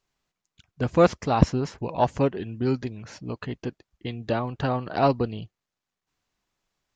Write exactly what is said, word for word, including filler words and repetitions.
The first classes were offered in buildings located in downtown Albany.